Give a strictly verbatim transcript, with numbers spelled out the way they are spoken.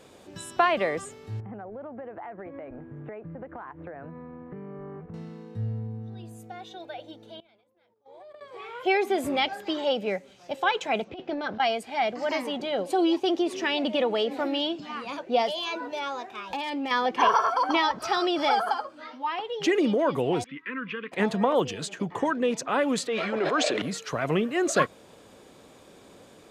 spiders, and a little bit of everything straight to the classroom. Really special that he can, isn't that cool? Here's his next behavior. If I try to pick him up by his head, what does he do? So you think he's trying to get away from me? Yep. Yes. And Malachite. And Malachite. Now tell me this. Why do you Jenny Morgul is the energetic entomologist who coordinates Iowa State University's traveling insect.